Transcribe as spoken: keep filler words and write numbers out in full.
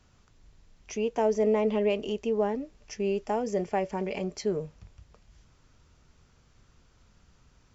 three thousand nine hundred and eighty one three thousand five hundred and two